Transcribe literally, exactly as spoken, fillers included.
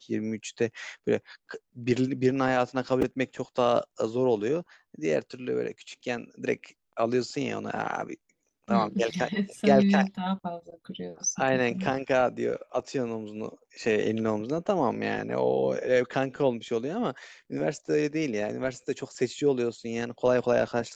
yirmi üçte böyle bir, birinin hayatına kabul etmek çok daha zor oluyor. Diğer türlü böyle küçükken direkt alıyorsun ya onu abi. Tamam gel gel gel daha fazla kuruyorsun. Aynen kanka diyor, atıyorsun omzunu şey elini omzuna, tamam yani o kanka olmuş oluyor ama üniversitede değil ya. Üniversitede çok seçici oluyorsun yani, kolay kolay arkadaşlar